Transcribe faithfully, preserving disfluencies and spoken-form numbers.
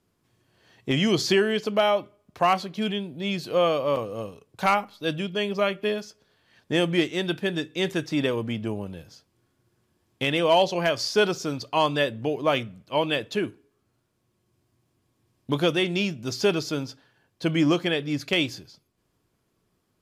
If you were serious about prosecuting these uh, uh, uh, cops that do things like this, there'll be an independent entity that will be doing this. And they will also have citizens on that board, like on that too. Because they need the citizens to be looking at these cases.